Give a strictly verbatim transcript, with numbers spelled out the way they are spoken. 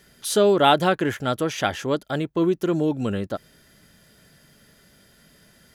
उत्सव राधा कृष्णाचो शाश्वत आनी पवित्र मोग मनयता.